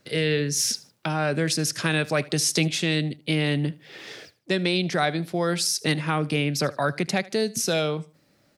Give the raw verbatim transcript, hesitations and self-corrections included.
is uh, there's this kind of like distinction in the main driving force and how games are architected. So